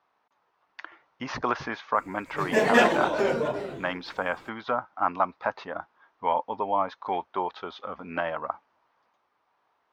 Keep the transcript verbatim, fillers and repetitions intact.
Aeschylus's fragmentary calendar names Phaethusa and Lampetia, who are otherwise called daughters of Neaera.